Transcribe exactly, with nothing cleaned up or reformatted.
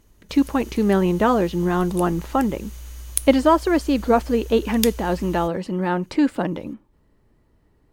two point two million dollars in Round one funding. It has also received roughly eight hundred thousand dollars in Round two funding.